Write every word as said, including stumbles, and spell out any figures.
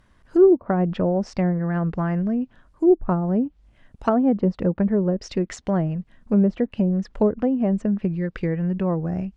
"Who?" cried Joel, staring around blindly. "Who, Polly?" Polly had just opened her lips to explain, when Mister King's portly, handsome figure appeared in the doorway.